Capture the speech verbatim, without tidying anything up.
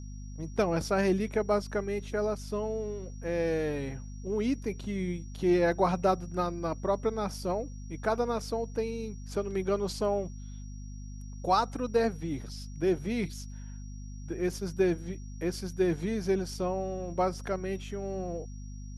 Então, essa relíquia, basicamente, elas são é, um item que, que é guardado na, na própria nação. E cada nação tem, se eu não me engano, são quatro devirs. Devirs, esses, devi, esses devirs, eles são basicamente um,